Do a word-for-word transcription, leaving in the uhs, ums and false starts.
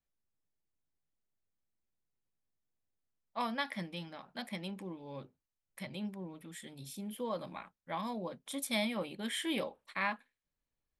哦，那肯定的，那肯定不如，肯定不如就是你新做的嘛。然后我之前有一个室友，他